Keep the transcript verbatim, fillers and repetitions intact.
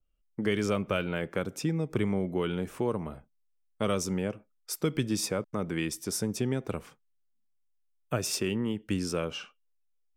Горизонтальная картина прямоугольной формы. Размер сто пятьдесят на двести сантиметров. Осенний пейзаж.